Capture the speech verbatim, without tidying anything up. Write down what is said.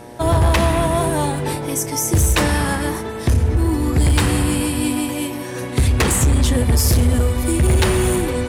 Oh, est-ce que c'est ça, mourir? Et si je veux survivre?